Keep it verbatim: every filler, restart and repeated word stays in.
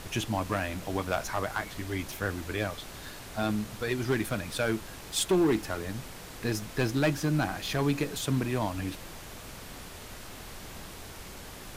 just my brain or whether that's how it actually reads for everybody else. Um, but it was really funny. So storytelling, there's there's legs in that. Shall we get somebody on who's